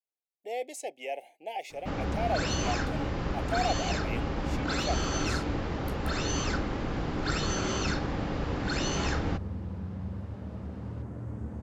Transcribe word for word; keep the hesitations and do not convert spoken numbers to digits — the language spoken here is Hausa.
ɗaya bisa biyar na ashirin a tara da talatin a tara da arba'in shi ne sha takwas.